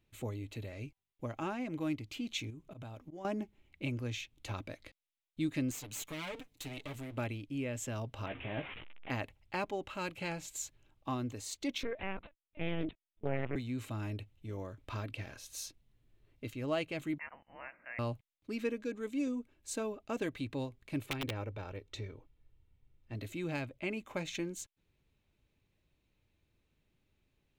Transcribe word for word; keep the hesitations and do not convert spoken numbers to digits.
for you today, where I am going to teach you about one English topic. You can subscribe to the Everybody E S L podcast at Apple Podcasts, on the Stitcher app, and wherever you find your podcasts. If you like Everybody E S L, leave it a good review so other people can find out about it too. And if you have any questions